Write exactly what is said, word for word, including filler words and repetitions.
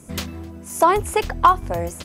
SoundSick offers